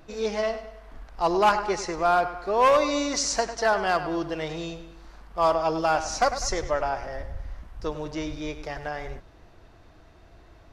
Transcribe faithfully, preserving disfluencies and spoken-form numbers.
ये है, अल्लाह के सिवा कोई सच्चा माबूद नहीं और अल्लाह सबसे बड़ा है। तो मुझे ये कहना इन